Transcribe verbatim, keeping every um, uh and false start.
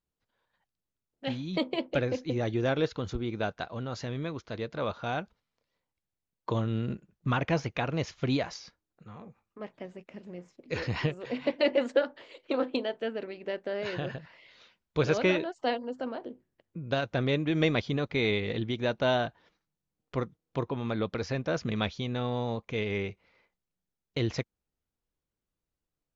y, pres- y ayudarles con su Big Data. O no, o sea, a mí me gustaría trabajar con marcas de carnes frías, ¿no? Marcas de carnes frías. Eso, eso, imagínate hacer Big Data de eso. Pues es No, no, que no está, no está mal. da- también me imagino que el Big Data, por, por como me lo presentas, me imagino que el